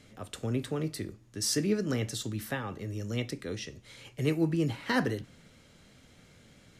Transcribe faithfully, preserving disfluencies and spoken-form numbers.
of twenty twenty-two, the city of Atlantis will be found in the Atlantic Ocean, and it will be inhabited